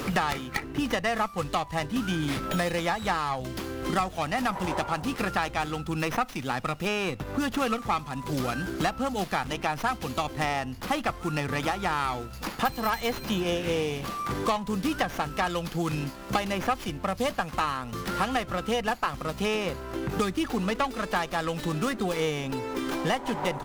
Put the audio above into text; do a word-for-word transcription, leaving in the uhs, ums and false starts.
ใดที่จะได้รับผลตอบแทนที่ดีในระยะยาวเราขอแนะนำผลิตภัณฑ์ที่กระจายการลงทุนในทรัพย์สินหลายประเภทเพื่อช่วยลดความผันผวนและเพิ่มโอกาสในการสร้างผลตอบแทนให้กับคุณในระยะยาวพัทระ เอส จี เอ เอ กองทุนที่จัดสรรการลงทุนไปในทรัพย์สินประเภทต่างๆทั้งในประเทศและต่างประเทศโดยที่คุณไม่ต้องกระจายการลงทุนด้วยตัวเองและจุดเด่น